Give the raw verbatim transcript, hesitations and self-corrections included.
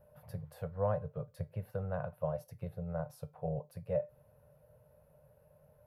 to, to write the book, to give them that advice, to give them that support, to get